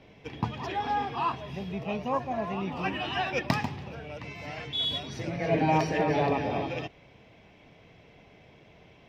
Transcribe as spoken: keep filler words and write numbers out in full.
defence हो करा थी सिंगल नाम से